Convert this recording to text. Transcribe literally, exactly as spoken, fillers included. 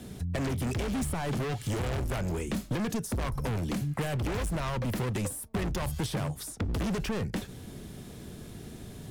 and making every sidewalk your runway. Limited stock only. Grab yours now before they sprint off the shelves. Be the trend.